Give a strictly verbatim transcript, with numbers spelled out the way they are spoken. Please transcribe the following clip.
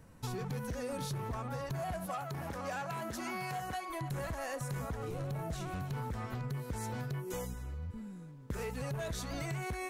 شبت غير شفا بنفا يا لانجي اللي ينتسفى يا لانجي بدرشي